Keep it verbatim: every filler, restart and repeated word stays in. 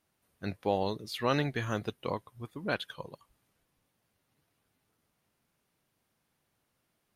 And Ball is running behind the dog with the red collar.